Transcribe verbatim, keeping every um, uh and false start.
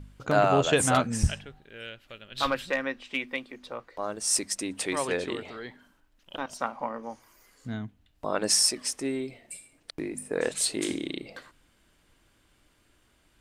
Come to bullshit mountain. I took uh, full damage. How much damage do you think you took? Minus sixty, two thirty. Probably two or three. That's not horrible. No. Minus sixty, two thirty.